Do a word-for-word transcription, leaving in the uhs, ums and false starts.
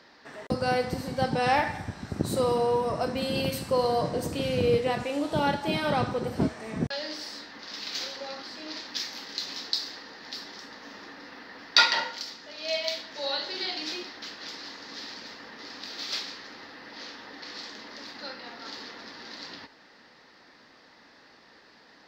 तो guys this is the bat. सो अभी इसको इसकी रैपिंग उतारते हैं और आपको दिखाते हैं। तो ये बॉल भी लेनी थी, इसका क्या